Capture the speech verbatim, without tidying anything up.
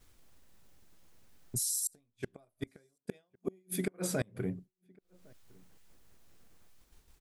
Sim, tipo, ah, fica aí o tempo e fica para sempre.